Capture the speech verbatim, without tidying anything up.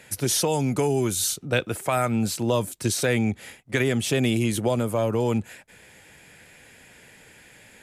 The song goes that the fans love to sing, Graeme Shinnie, he's one of our own.